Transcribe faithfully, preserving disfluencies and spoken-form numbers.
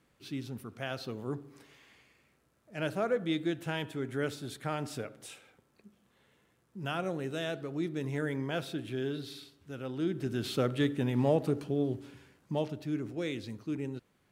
season for Passover, and I thought it'd be a good time to address this concept. Not only that, but we've been hearing messages that allude to this subject in a multiple multitude of ways, including